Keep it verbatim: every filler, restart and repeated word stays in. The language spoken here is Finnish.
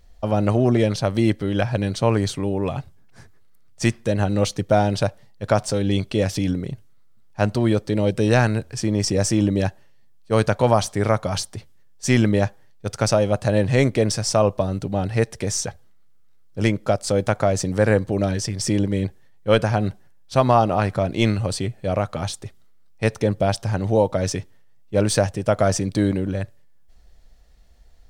Avan huuliensa viipyillä hänen solisluullaan. Sitten hän nosti päänsä ja katsoi Linkkiä silmiin. Hän tuijotti noita jään sinisiä silmiä, joita kovasti rakasti. Silmiä, jotka saivat hänen henkensä salpaantumaan hetkessä. Link katsoi takaisin verenpunaisiin silmiin, joita hän samaan aikaan inhosi ja rakasti. Hetken päästä hän huokaisi ja lysähti takaisin tyynylleen.